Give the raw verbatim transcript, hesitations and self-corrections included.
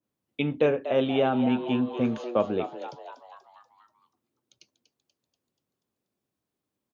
inter alia making things public.